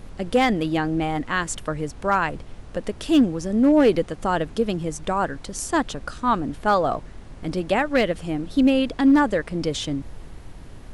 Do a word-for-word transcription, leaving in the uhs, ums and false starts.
Again the young man asked for his bride, but the king was annoyed at the thought of giving his daughter to such a common fellow, and to get rid of him he made another condition.